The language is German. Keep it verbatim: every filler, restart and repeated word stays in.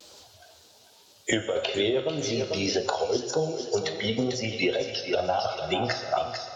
Überqueren Sie diese Kreuzung und biegen Sie direkt danach links ab.